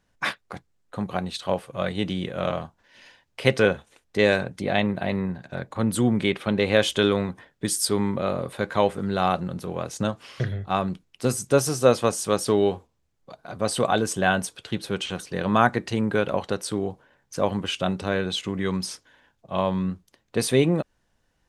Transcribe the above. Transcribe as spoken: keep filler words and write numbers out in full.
Ach Gott, komm gerade nicht drauf. Äh, hier die äh, Kette, der, die ein, ein äh, Konsum geht, von der Herstellung bis zum äh, Verkauf im Laden und sowas, ne? Mhm. Ähm, das, das ist das, was, was so, was du alles lernst, Betriebswirtschaftslehre. Marketing gehört auch dazu, ist auch ein Bestandteil des Studiums. Ähm, deswegen.